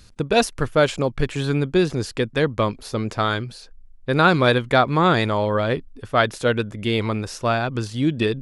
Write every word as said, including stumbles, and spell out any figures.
The best professional pitchers in the business get their bumps sometimes. And I might have got mine all right if I'd started the game on the slab as you did.